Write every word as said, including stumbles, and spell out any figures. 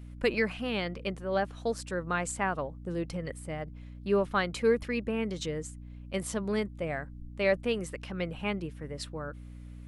"Put your hand into the left holster of my saddle," the lieutenant said. "You will find two or three bandages and some lint there. They are things that come in handy for this work."